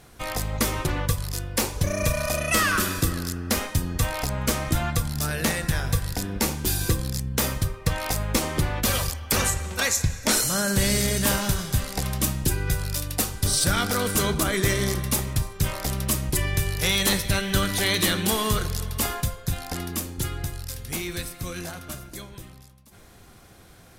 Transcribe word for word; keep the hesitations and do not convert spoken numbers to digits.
Malena. Dos, tres, cuatro. Malena, sabroso baile en esta noche de amor. Vives con la